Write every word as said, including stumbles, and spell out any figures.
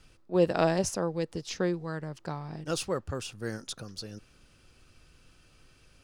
with us or with the true Word of God. That's where perseverance comes in.